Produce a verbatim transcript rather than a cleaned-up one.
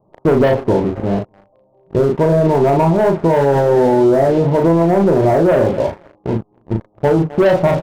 今日出すとですね、えー、これもう生放送やるほどのもんでもないだろうと。こいつはさっ